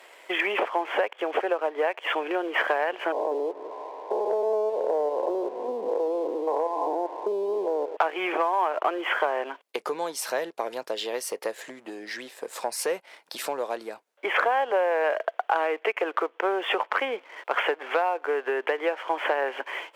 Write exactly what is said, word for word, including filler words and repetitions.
Juifs français qui ont fait leur alia, qui sont venus en Israël s'installer. Arrivant en Israël. Et comment Israël parvient à gérer cet afflux de Juifs français qui font leur alia ? Israël euh, a été quelque peu surpris par cette vague de, d'alia française.